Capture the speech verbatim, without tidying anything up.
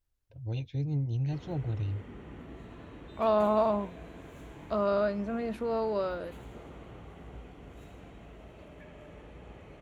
我也觉得你应该做过的呀。哦，呃，你这么一说，我